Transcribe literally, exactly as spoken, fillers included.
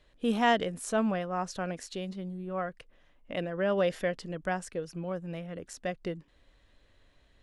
He had in some way lost on exchange in New York, and the railway fare to Nebraska was more than they had expected.